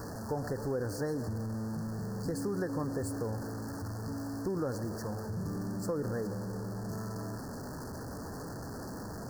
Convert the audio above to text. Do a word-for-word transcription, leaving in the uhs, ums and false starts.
con que tú eres rey. Jesús le contestó: tú lo has dicho, soy rey.